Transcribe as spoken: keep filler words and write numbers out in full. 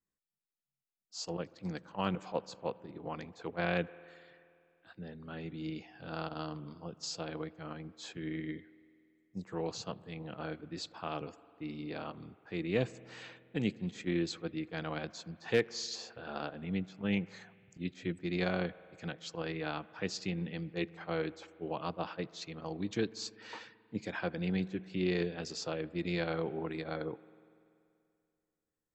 selecting the kind of hotspot that you're wanting to add, and then maybe, um, let's say we're going to draw something over this part of the um, P D F, and you can choose whether you're going to add some text, uh, an image link, YouTube video. You can actually uh, paste in embed codes for other H T M L widgets. You can have an image appear, as I say, video, audio,